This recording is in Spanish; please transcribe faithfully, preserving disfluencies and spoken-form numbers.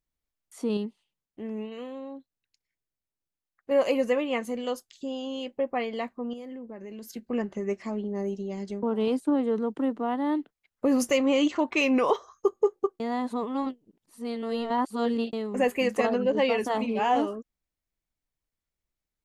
Sí, Mm, pero ellos deberían ser los que preparen la comida en lugar de los tripulantes de cabina, diría yo. por eso ellos lo preparan. Pues usted me dijo que no. Eso no, se no iba solo O sea, es que yo estoy hablando de los aviones pasajeros. privados.